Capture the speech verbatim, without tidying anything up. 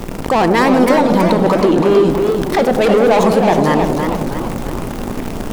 ก่อนหน้านี้ก็ยังทำตัวปกติดีใครจะไปรู้เราเขาคิดแบบนั้น